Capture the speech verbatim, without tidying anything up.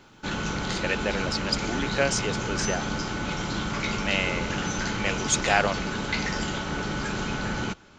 gerente de relaciones públicas, y después ya me, me buscaron